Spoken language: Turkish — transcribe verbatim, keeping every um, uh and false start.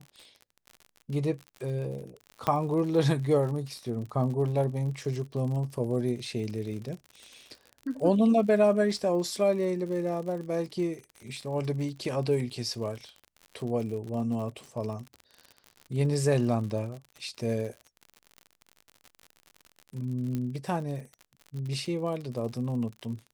Gidip e, kanguruları görmek istiyorum. Kangurular benim çocukluğumun favori şeyleriydi. Onunla beraber işte Avustralya ile beraber belki işte orada bir iki ada ülkesi var. Tuvalu, Vanuatu falan. Yeni Zelanda, işte hmm, bir tane bir şey vardı da adını unuttum.